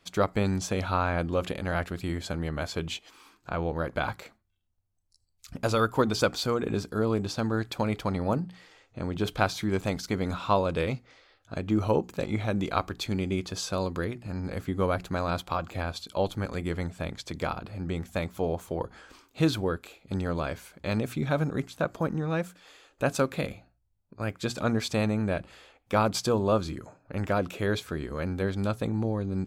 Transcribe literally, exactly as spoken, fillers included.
drop in, say hi. I'd love to interact with you. Send me a message. I will write back. As I record this episode, it is early December twenty twenty-one, and we just passed through the Thanksgiving holiday. I do hope that you had the opportunity to celebrate, and if you go back to my last podcast, ultimately giving thanks to God and being thankful for His work in your life. And if you haven't reached that point in your life, that's okay. Like, just understanding that God still loves you and God cares for you, and there's nothing more than